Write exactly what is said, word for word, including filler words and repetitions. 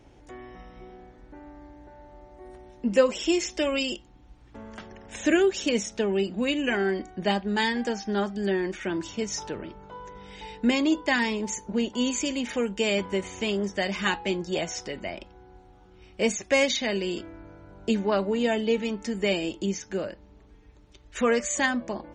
Though history, through history, we learn that man does not learn from history. Many times we easily forget the things that happened yesterday, especially if what we are living today is good. For example,